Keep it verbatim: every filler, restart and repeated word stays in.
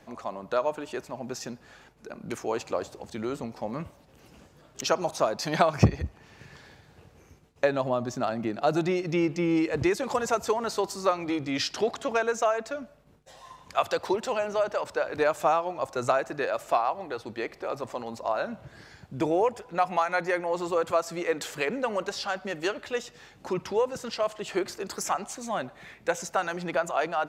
kann. Und darauf will ich jetzt noch ein bisschen, bevor ich gleich auf die Lösung komme. Ich habe noch Zeit. Ja, okay. Äh, noch mal ein bisschen eingehen. Also die, die, die Desynchronisation ist sozusagen die, die strukturelle Seite. Auf der kulturellen Seite, auf der, der Erfahrung, auf der Seite der Erfahrung der Subjekte, also von uns allen, droht nach meiner Diagnose so etwas wie Entfremdung. Und das scheint mir wirklich kulturwissenschaftlich höchst interessant zu sein. Dass es da nämlich eine ganz eigenartige